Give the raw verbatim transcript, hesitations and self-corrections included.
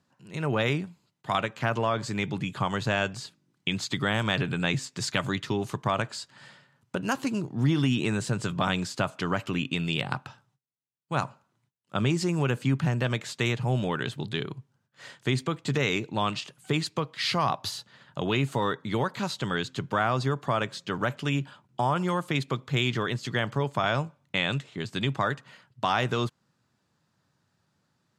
in a way, product catalogs enabled e-commerce ads. Instagram added a nice discovery tool for products, but nothing really in the sense of buying stuff directly in the app. Well, amazing what a few pandemic stay-at-home orders will do. Facebook today launched Facebook Shops, a way for your customers to browse your products directly on your Facebook page or Instagram profile, and, here's the new part, buy those